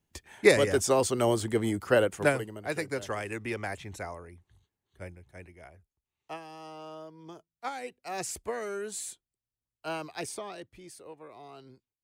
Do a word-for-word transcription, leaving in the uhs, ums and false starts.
Yeah, but yeah. it's also no one's giving you credit for no, putting him in. I think that's package. right. It'd be a matching salary kind of kind of guy. Um. All right. Uh, Spurs. Um. I saw a piece over on